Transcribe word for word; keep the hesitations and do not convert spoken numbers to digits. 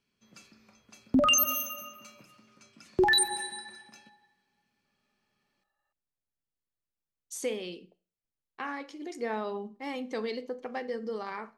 Sei. Ai, que legal. É, então ele tá trabalhando lá.